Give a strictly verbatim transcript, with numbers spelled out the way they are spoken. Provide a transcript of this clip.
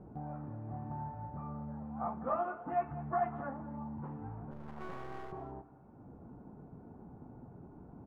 I'm gonna take a freight train.